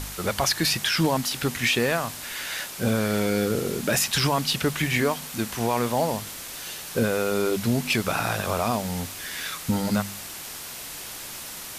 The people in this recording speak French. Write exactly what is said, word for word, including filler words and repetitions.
bah parce que c'est toujours un petit peu plus cher, euh, bah c'est toujours un petit peu plus dur de pouvoir le vendre. Euh, donc bah voilà, on, on a